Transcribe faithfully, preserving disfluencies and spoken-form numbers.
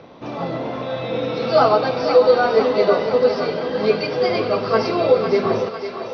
実は私事なんですけど、今年熱血テレビの歌唱王に出ました。